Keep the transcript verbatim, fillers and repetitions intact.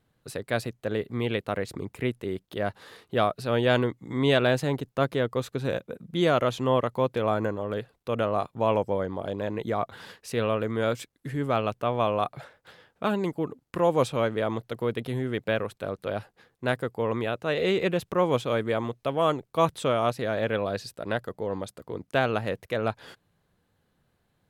se käsitteli militarismin kritiikkiä ja se on jäänyt mieleen senkin takia, koska se vieras Noora Kotilainen oli todella valovoimainen ja sillä oli myös hyvällä tavalla vähän niin kuin provosoivia, mutta kuitenkin hyvin perusteltuja näkökulmia. Tai ei edes provosoivia, mutta vaan katsoa asiaa erilaisesta näkökulmasta kuin tällä hetkellä.